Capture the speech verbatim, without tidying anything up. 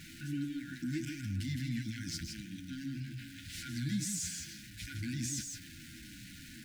I mean, we are giving you guys at least, at least